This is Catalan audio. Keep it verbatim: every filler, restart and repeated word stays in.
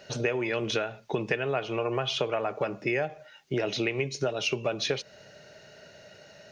deu i onze contenen les normes sobre la quantia i els límits de la subvenció.